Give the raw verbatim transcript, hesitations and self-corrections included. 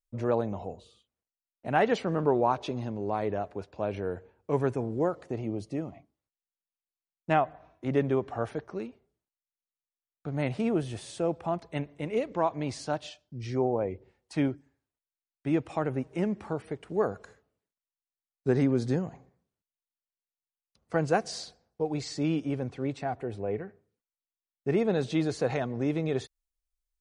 drilling the holes. And I just remember watching him light up with pleasure over the work that he was doing. Now, he didn't do it perfectly, but man, he was just so pumped. And, and it brought me such joy to be a part of the imperfect work that he was doing. Friends, that's what we see even three chapters later. That even as Jesus said, hey, I'm leaving you to